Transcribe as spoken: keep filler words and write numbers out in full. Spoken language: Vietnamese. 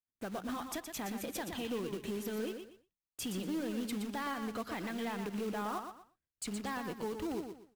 và bọn họ chắc chắn sẽ chẳng thay đổi được thế giới. Chỉ những người như chúng ta mới có khả năng làm được điều đó. Chúng ta phải cố thủ